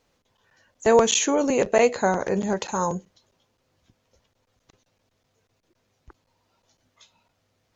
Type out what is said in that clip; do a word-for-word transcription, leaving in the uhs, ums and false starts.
There was surely a baker in her town.